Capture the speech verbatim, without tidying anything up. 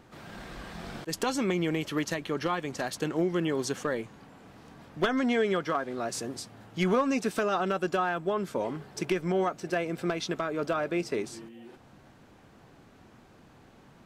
This doesn't mean you'll need to retake your driving test, and all renewals are free. When renewing your driving licence, you will need to fill out another Diab one form to give more up-to-date information about your diabetes.